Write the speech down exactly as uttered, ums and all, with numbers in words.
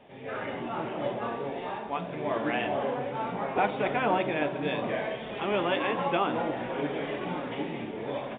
Want some more red. Actually, I kind of like it as it is. I'm gonna let it's done.